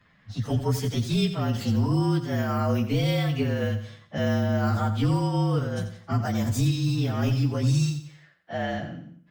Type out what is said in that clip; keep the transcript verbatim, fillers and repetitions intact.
Qui compose cette équipe, un Greenwood, un Højbjerg, euh, euh, un Rabiot, euh, un Balerdi, un Eli Wahi. Euh,